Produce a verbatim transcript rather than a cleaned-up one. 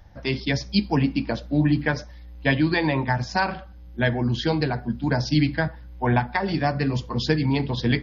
estrategias y políticas públicas que ayuden a engarzar la evolución de la cultura cívica con la calidad de los procedimientos electorales